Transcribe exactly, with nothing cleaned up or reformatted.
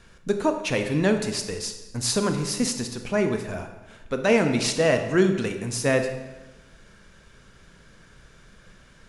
The cockchafer noticed this and summoned his sisters to play with her, but they only stared rudely and said,